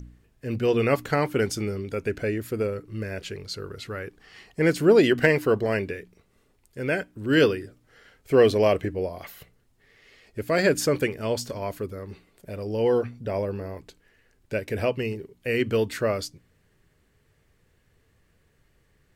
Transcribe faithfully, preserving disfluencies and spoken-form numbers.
and build enough confidence in them that they pay you for the matching service, right? And it's really, you're paying for a blind date. And that really throws a lot of people off. If I had something else to offer them at a lower dollar amount that could help me, A, build trust,